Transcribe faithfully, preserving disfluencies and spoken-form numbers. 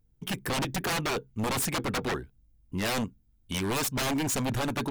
എനിക്ക് credit card നിരസിക്കപ്പെട്ടപ്പോൾ ഞാൻ U S banking സംവിധാനത്തെക്കുറിച്ച്